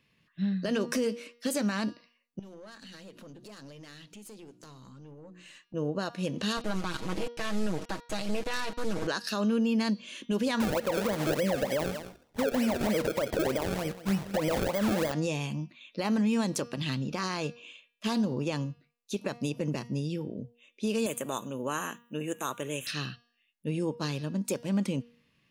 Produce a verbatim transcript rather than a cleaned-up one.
แล้วหนูคือเข้าใจมั้ยหนูอะหาเหตุผลทุกอย่างเลยนะที่จะอยู่ต่อหนูหนูแบบเห็นภาพลำบากมาด้วยกันหนูตัดใจไม่ได้เพราะหนูรักเขานู่นนี่นั่นหนูพยายามหาตัวอย่างอยู่ไม่หนูแบบว่าพูดไม่หมดมันจะเปิดเผยได้ไหมหนูรู้ว่ามันย้อนแย้งและมันไม่มีวันจบปัญหานี้ได้ถ้าหนูยังคิดแบบนี้เป็นแบบนี้อยู่พี่ก็อยากจะบอกหนูว่าหนูอยู่ต่อไปเลยค่ะหนูอยู่ไปแล้วมันเจ็บให้มันถึง